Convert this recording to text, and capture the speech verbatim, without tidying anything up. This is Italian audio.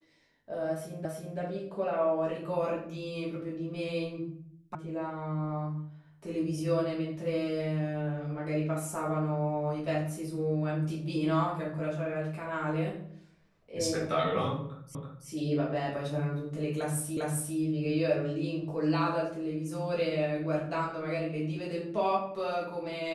Eh, sin da, sin da piccola ho ricordi proprio di me davanti la televisione mentre eh, magari passavano i pezzi su M T V, no? Che ancora c'aveva il canale. Che E spettacolo. sì, vabbè, poi c'erano tutte le classi- classifiche, io ero lì incollata al televisore eh, guardando magari le dive del pop come